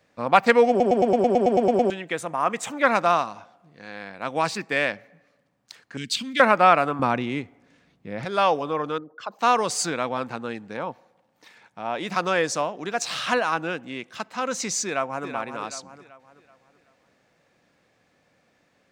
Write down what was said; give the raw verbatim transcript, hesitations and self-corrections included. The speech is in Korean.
어, 마태복음 주님께서 마음이 청결하다 예, 라고 하실 때 그 청결하다라는 말이 예, 헬라어 원어로는 카타로스라고 하는 단어인데요. 아, 이 단어에서 우리가 잘 아는 이 카타르시스라고 하는 말이 나왔습니다.